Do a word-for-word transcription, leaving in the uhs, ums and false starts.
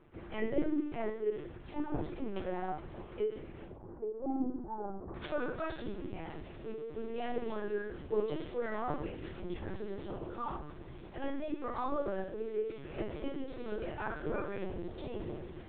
And then, and something about is when, uh, for the question we had, we, we had to wonder, well, just where are we in terms of this whole cost? And I think for all of us, we, as soon as we look at our program and changes,